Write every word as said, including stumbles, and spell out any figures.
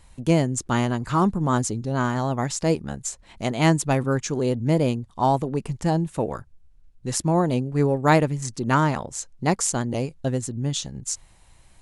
begins by an uncompromising denial of our statements and ends by virtually admitting all that we contend for. This morning we will write of his denials, next Sunday of his admissions.